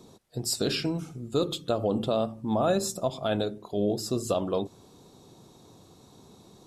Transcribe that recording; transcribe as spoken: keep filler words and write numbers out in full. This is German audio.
Inzwischen wird darunter meist auch eine große Sammlung